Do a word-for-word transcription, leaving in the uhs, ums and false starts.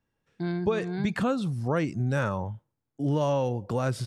Mm-hmm. But because right now, low glasses